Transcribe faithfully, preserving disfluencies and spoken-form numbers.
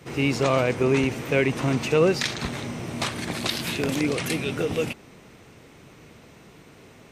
These are, I believe, thirty ton chillers. So let me go take a good look.